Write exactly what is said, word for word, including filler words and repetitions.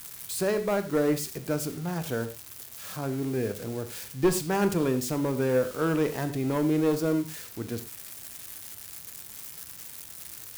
Saved by grace, it doesn't matter how you live. And we're dismantling some of their early antinomianism. We're just